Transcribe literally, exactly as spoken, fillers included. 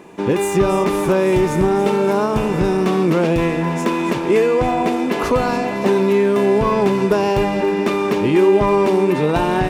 It's your face, my love and grace. You won't cry and you won't beg, you won't lie